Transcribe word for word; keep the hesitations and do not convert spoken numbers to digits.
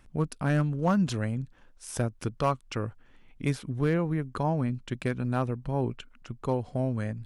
"What I am wondering," said the doctor, "is where we're going to get another boat to go home in."